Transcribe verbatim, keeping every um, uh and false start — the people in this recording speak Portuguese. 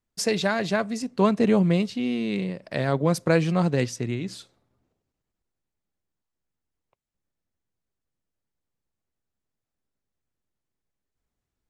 Você já, já visitou anteriormente é, algumas praias do Nordeste, seria isso?